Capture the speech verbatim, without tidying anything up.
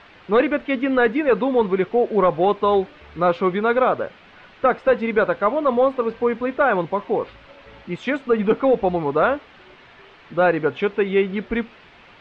Ну а, ребятки, один на один, я думаю, он бы легко уработал нашего Винограда. Так, кстати, ребята, кого на монстров из Poppy Playtime он похож? Если честно, ни до кого, по-моему, да? Да, ребят, что-то я не при...